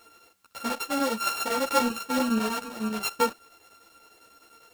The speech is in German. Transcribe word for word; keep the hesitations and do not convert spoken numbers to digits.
Okay, ich werde den frühen Morgen an die Früh